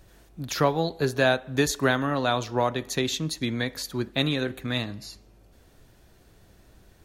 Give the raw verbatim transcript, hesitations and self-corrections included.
The trouble is that this grammar allows raw dictation to be mixed with any other commands.